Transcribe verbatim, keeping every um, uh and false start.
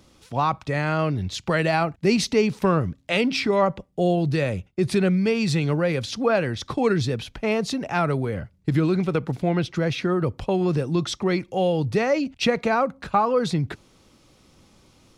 flop down and spread out, they stay firm and sharp all day. It's an amazing array of sweaters, quarter zips, pants, and outerwear. If you're looking for the performance dress shirt or polo that looks great all day, check out Collars and